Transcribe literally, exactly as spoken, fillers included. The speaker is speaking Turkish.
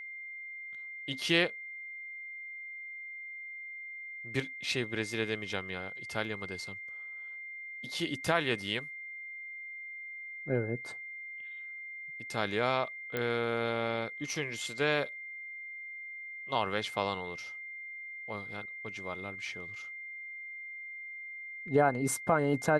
İki bir şey Brezilya demeyeceğim ya. İtalya mı desem? İki İtalya diyeyim. Evet. İtalya. Ee, üçüncüsü de Norveç falan olur. O, yani o civarlar bir şey olur. Yani İspanya, İtalya